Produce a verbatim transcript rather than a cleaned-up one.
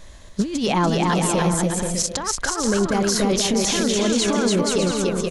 Really, Alan, I said, stop calling that switch and tell me what is wrong with you.